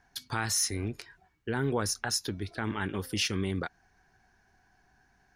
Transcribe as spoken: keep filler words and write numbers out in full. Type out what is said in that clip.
After his passing, Lang was asked to become an official member.